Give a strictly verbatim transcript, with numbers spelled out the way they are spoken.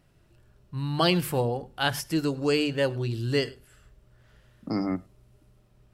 mindful as to the way that we live. Mm-hmm.